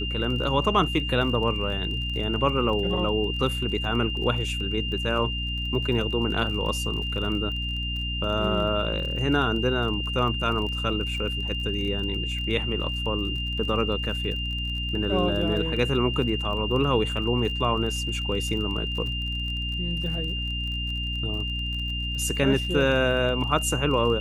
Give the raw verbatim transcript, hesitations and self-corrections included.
الكلام ده. هو طبعا في الكلام ده بره، يعني يعني بره لو اه لو طفل بيتعامل وحش في البيت بتاعه ممكن ياخدوه من اهله اصلا والكلام ده. امم فهنا عندنا المجتمع بتاعنا متخلف شويه في الحته دي، يعني مش بيحمي الاطفال بدرجه كافيه من اه دي ال... من حقيقة. الحاجات اللي ممكن يتعرضوا لها ويخلوهم يطلعوا ناس مش كويسين لما يكبروا. مم، دي حقيقة. اه بس كانت ماشي. آه، محادثه حلوه قوي.